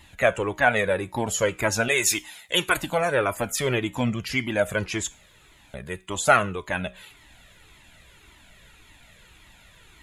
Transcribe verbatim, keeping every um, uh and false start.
Il mercato locale era ricorso ai casalesi e in particolare alla fazione riconducibile a Francesco detto Sandokan.